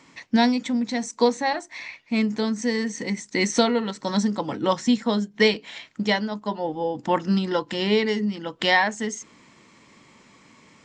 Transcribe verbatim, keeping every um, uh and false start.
no han hecho muchas cosas, entonces este, solo los conocen como los hijos de, ya no como por ni lo que eres ni lo que haces.